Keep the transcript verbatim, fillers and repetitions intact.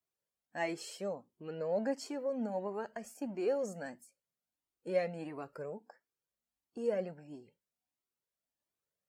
А еще много чего нового о себе узнать. И о мире вокруг, и о любви.